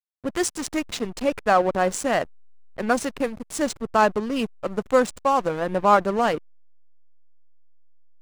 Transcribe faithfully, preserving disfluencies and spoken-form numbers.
With this distinction take thou what I said, and thus it can consist with thy belief of the first Father and of our delight.